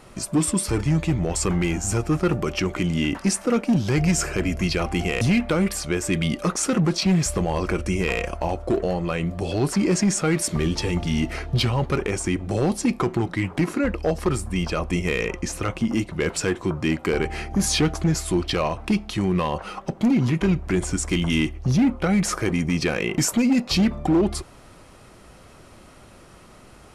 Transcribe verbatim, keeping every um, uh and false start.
इस दोस्तों सर्दियों के मौसम में ज्यादातर बच्चों के लिए इस तरह की लेगिंग्स खरीदी जाती हैं। ये टाइट्स वैसे भी अक्सर बच्चियां इस्तेमाल करती हैं। आपको ऑनलाइन बहुत सी ऐसी साइट्स मिल जाएंगी जहां पर ऐसे बहुत से कपड़ों की डिफरेंट ऑफर्स दी जाती हैं। इस तरह की एक वेबसाइट को देखकर इस शख्स ने सोचा कि क्यों ना अपनी लिटिल प्रिंसेस के लिए ये टाइट्स खरीदी जाए। इसने ये चीप क्लोथ्स